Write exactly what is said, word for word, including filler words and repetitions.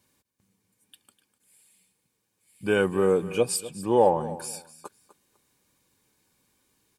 They were just drawings.